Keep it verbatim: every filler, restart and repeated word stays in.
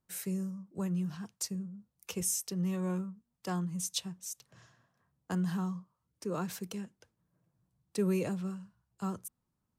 feel when you had to kiss De Niro down his chest? And how do I forget? Do we ever out